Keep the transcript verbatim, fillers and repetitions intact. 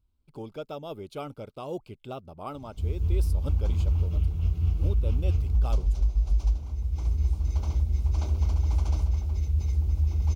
કોલકાતામાં વેચાણકર્તાઓ કેટલા દબાણમાં છે તે સહન કરી શકતો નથી. હું તેમને ધિક્કારું છું.